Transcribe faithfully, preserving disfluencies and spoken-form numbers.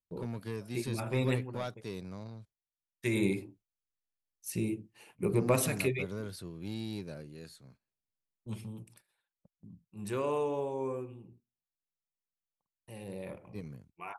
Como que Sí, dices, más qué bien es buen una pena. cuate, ¿no? Sí, sí. Lo que ¿Cómo pasa es echan a que, viste, perder su vida y eso? ujú, yo, eh, Dime.